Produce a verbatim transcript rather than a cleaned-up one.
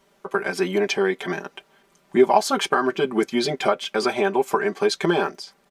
interpret as a unitary command. We have also experimented with using touch as a handle for in-place commands.